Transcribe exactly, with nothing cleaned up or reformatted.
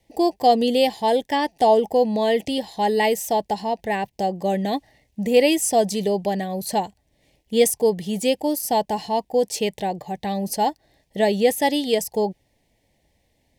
रङको कमीले हल्का तौलको मल्टिहललाई सतह प्राप्त गर्न धेरै सजिलो बनाउँछ, यसको भिजेको सतहको क्षेत्र घटाउँछ र यसरी यसको